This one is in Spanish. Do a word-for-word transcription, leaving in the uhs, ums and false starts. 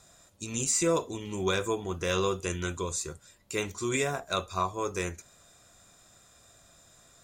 Inició un nuevo modelo de negocio que incluía el pago de entrada.